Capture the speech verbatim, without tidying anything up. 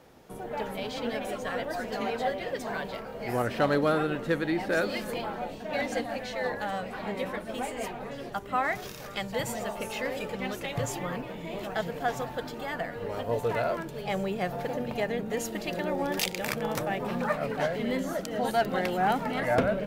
Donation of these items for being able to do this project. You want to show me what the nativity says? Here's a picture of the different pieces apart, and this is a picture, if you can look at this one, of the puzzle put together. I'll hold it up. And we have put them together. This particular one, I don't know if I can okay. hold up very well. I got it.